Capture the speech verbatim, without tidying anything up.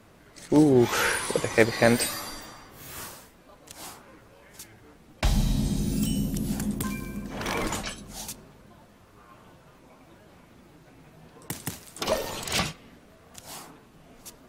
Ooh, what a heavy hand.